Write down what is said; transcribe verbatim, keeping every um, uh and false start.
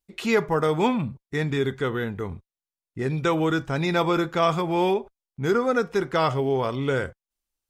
ஐக்கியப்படவும் என்றிருக்க வேண்டும். எந்த ஒரு தனிநபருக்காகவோ நிறுவனத்திற்காகவோ அல்ல.